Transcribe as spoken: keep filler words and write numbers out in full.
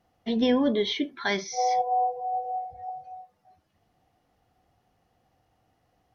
Vidéo de Sud Presse.